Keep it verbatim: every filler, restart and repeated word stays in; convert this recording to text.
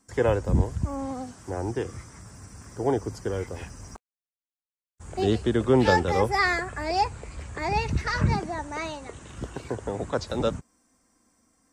つけられたの？うん、なんで？どこにくっつけられたの？レイピル軍団だろ？あれあれタカじゃないの。おかちゃんだって。